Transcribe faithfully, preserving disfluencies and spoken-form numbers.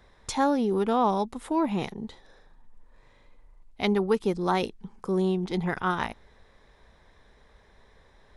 tell you it all beforehand." And a wicked light gleamed in her eye.